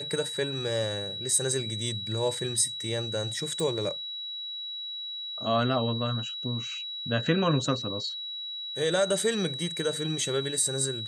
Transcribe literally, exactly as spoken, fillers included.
كده في فيلم آه، لسه نازل جديد اللي هو فيلم ست ايام ده، انت شفته ولا لا؟ اه لا والله ما شفتوش، ده فيلم ولا مسلسل اصلا؟ إيه لا، ده فيلم جديد كده، فيلم شبابي لسه نازل